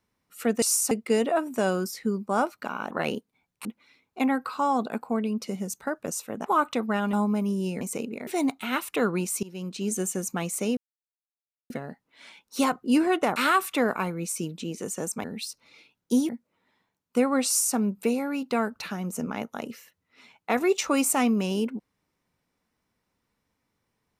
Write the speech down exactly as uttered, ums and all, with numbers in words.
for the good of those who love God, right, and are called according to his purpose for that. I walked around so many years, my Savior, even after receiving Jesus as my Savior. Yep, you heard that. After I received Jesus as my Savior, there were some very dark times in my life. Every choice I made